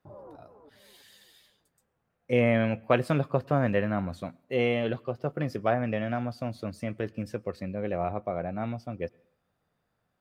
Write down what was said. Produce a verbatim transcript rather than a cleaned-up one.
Eh, ¿Cuáles son los costos de vender en Amazon? Eh, los costos principales de vender en Amazon son siempre el quince por ciento que le vas a pagar en Amazon, que es